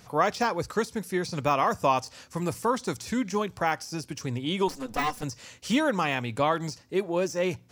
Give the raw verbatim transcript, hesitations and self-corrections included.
where I chat with Chris McPherson about our thoughts from the first of two joint practices between the Eagles and the Dolphins here in Miami Gardens. It was a